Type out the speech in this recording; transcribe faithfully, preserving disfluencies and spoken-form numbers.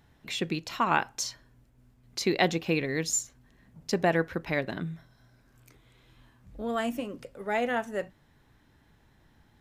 should be taught to educators to better prepare them? Well, I think right off the